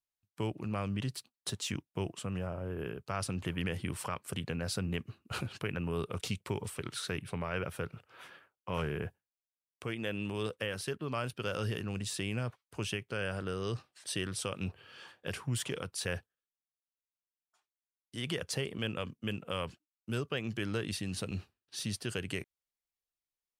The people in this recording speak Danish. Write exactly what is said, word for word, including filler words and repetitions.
bog, en meget meditativ bog, som jeg øh, bare sådan blev ved med at hive frem, fordi den er så nem på en eller anden måde at kigge på og forelske sig i, for mig i hvert fald. Og øh, på en eller anden måde er jeg selv blevet meget inspireret her i nogle af de senere projekter, jeg har lavet, til sådan at huske at tage, ikke at tage, men at, men at medbringe billeder i sin sådan sidste redigering.